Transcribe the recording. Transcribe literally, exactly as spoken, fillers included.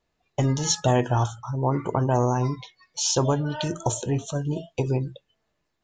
In this paragraph I want to underline the sovereignty of referee event.